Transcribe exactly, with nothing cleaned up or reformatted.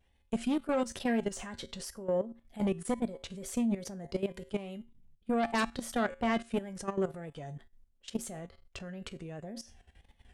If you girls carry this hatchet to school and exhibit it to the seniors on the day of the game, you are apt to start bad feelings all over again," she said, turning to the others.